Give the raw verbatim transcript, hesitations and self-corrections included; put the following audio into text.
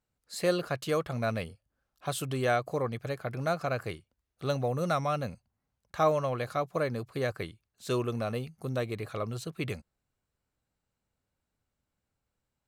Cell खाथियाव थांनानै, हासुदैया खर'निफ्राय खारदोंना खाराखै, लोंबावनो नामा नों, टाउनाव लेखा फरायनो फैयाखै जौ लोंनानै गुन्दागिरि खालामनोसो फैदों?